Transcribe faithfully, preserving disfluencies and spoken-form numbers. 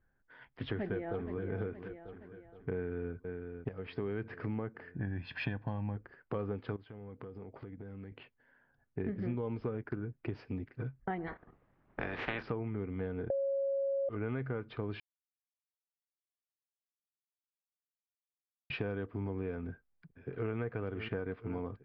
Birçok Hadi ya, sebepten hadi dolayı ya, evet. hadi ya, hadi ya. Ee, ya işte o eve tıkılmak, e, hiçbir şey yapamamak, bazen çalışamamak, bazen okula gidememek. Hı e, bizim hı. doğamıza aykırı kesinlikle. Aynen. E, şey savunmuyorum yani. Ölene kadar çalış bir şeyler yapılmalı yani. E, ölene kadar bir şeyler yapılmalı.